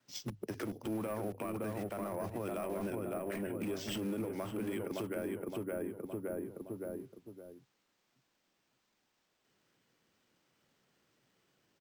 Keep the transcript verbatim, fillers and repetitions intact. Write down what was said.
estructura o partes que están abajo del agua, en el agua, en el, y esos son de los más peligrosos que hay, que hay, que hay, que hay, que hay.